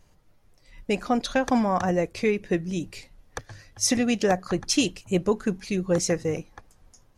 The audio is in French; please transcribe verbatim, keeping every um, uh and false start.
Mais contrairement à l'accueil public, celui de la critique est beaucoup plus réservé.